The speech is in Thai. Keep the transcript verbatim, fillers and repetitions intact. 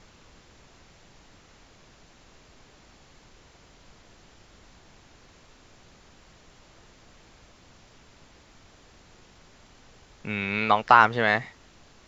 อืมน้องตามใช่ไหม